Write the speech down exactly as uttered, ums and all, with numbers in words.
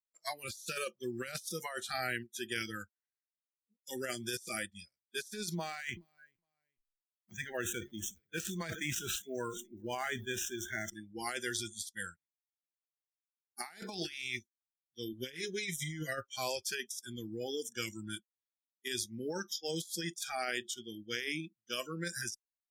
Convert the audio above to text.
I want to set up the rest of our time together around this idea. This is my, I think I've already said thesis. This is my thesis for why this is happening, why there's a disparity. I believe the way we view our politics and the role of government is more closely tied to the way government has